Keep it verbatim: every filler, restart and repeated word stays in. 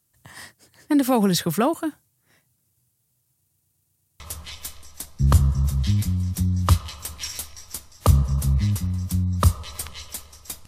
En de vogel is gevlogen.